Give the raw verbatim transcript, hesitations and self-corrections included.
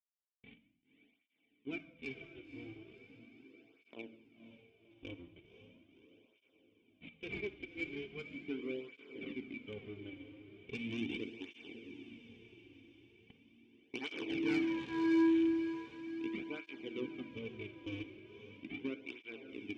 What is the role of government? Specifically, what is the role of city government in nation issues? It's not in the local government, but it's not even in the